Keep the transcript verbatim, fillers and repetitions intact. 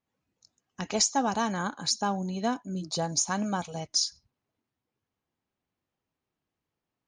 Aquesta barana està unida mitjançant merlets.